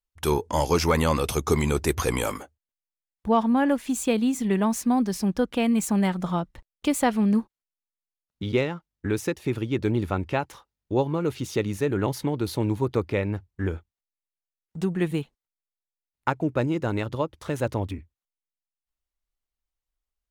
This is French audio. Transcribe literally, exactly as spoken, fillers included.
en rejoignant notre communauté premium. Wormhole officialise le lancement de son token et son airdrop. Que savons-nous? Hier, le sept février deux mille vingt-quatre, Wormhole officialisait le lancement de son nouveau token, le W, accompagné d'un airdrop très attendu.